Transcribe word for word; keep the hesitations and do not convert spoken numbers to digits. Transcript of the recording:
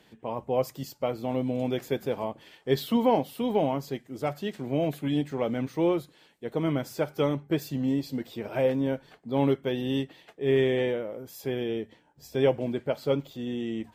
par rapport à ce qui se passe dans le monde, et cetera. Et souvent, souvent, hein, ces articles vont souligner toujours la même chose. Il y a quand même un certain pessimisme qui règne dans le pays, et c'est, c'est-à-dire bon, des personnes qui